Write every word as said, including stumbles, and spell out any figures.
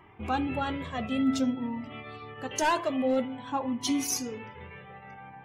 banwan hadin jum'u kata kamun ha'u Jisu